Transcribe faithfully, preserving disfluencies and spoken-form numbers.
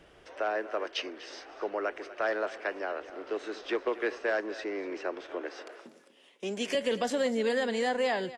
Está en Tabachines, como la que está en Las Cañadas. Entonces yo creo que este año sí iniciamos con eso. Indica que el paso de desnivel de Avenida Real